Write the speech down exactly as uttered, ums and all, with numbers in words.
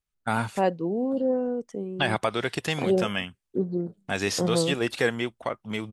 Ah, rapadura, é, tem. rapadura aqui tem Aí muito eu. também. Uhum. Mas esse doce de Uhum. leite que era meio, qua- meio